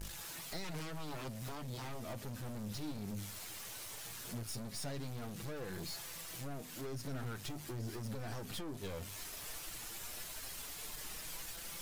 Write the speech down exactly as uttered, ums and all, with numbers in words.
And having a good young up-and-coming team with some exciting young players won't, is going to hurt too. Is, is going to help too. Yeah.